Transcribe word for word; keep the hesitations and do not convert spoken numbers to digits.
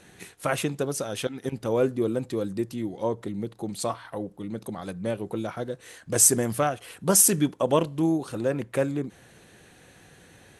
ينفعش انت بس عشان انت والدي ولا انت والدتي، واه كلمتكم صح وكلمتكم على دماغي وكل حاجه، بس ما ينفعش. بس بيبقى برضو، خلينا نتكلم،